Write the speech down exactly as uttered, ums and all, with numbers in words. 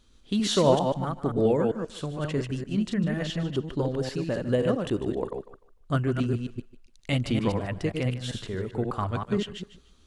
He saw not the war so much as the international diplomacy that led up to the war, under the anti-romantic and satirical comic vision.